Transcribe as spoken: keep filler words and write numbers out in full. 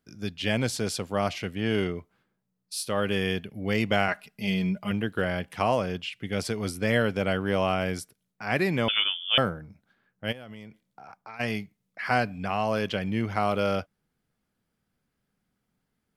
the genesis of Rosh Review started way back in undergrad college, because it was there that I realized I didn't know how to learn, right? I mean, I had knowledge. I knew how to